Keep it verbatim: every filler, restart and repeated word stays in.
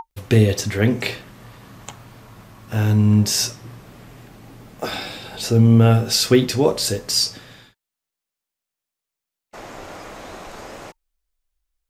beer to drink and some uh, sweet Wotsits.